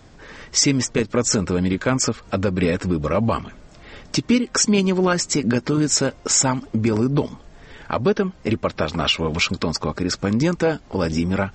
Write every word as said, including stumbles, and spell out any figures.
семьдесят пять процентов американцев одобряют выбор Обамы. Теперь к смене власти готовится сам Белый дом. Об этом репортаж нашего вашингтонского корреспондента Владимира